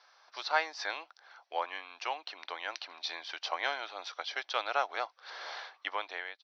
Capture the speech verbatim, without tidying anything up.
부사인승 원윤종, 김동현, 김진수, 정영효 선수가 출전을 하고요. 이번 대회